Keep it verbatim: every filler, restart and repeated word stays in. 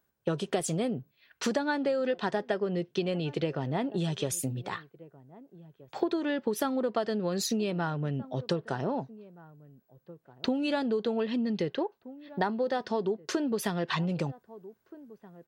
여기까지는 부당한 대우를 받았다고 느끼는 이들에 관한 이야기였습니다. 포도를 보상으로 받은 원숭이의 마음은 어떨까요? 동일한 노동을 했는데도 남보다 더 높은 보상을 받는 경우,